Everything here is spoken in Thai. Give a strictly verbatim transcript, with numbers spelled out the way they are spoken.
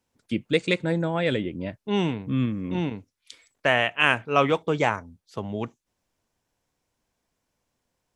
กิจเล็กๆน้อยๆอะไรอย่างเงี้ยอืมอืมอืมแต่อ่ะเรายกตัวอย่างสมมุติ